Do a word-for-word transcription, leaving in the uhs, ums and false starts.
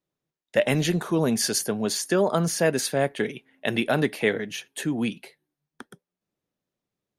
The engine cooling system was still unsatisfactory and the undercarriage too weak.